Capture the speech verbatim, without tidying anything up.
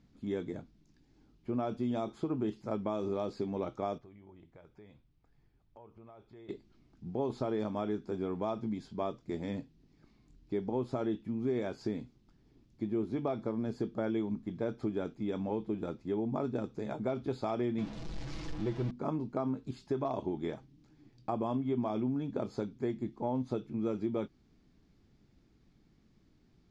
किया गया। चुनाचे यहाँ अक्सर बेशतर बाज़ हज़रात से मुलाकात हुई, वो ये कहते हैं, और चुनाचे बहुत सारे हमारे तजुर्बात भी इस बात के हैं कि बहुत सारे चूज़े ऐसे कि जो ज़िबा करने से पहले उनकी डेथ हो जाती है, मौत हो जाती है, वो मर जाते हैं। अगरचे सारे नहीं, लेकिन कम कम इश्तिबाह हो गया। अब हम ये मालूम नहीं कर सकते कि कौन सा चूज़ा ज़िबा